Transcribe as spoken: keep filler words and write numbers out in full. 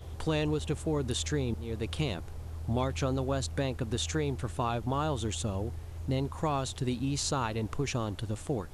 Plan was to ford the stream near the camp, march on the west bank of the stream for five miles or so, then cross to the east side and push on to the fort.